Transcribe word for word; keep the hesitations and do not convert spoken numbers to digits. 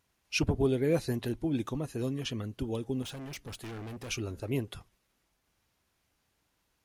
Su popularidad entre el público macedonio se mantuvo algunos años posteriormente a su lanzamiento.